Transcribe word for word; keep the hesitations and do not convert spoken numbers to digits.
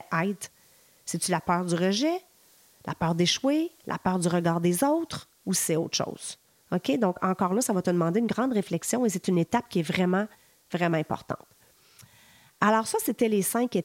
être? C'est-tu la peur du rejet, la peur d'échouer, la peur du regard des autres ou c'est autre chose? OK? Donc, encore là, ça va te demander une grande réflexion et c'est une étape qui est vraiment, vraiment importante. Alors ça, c'était les cinq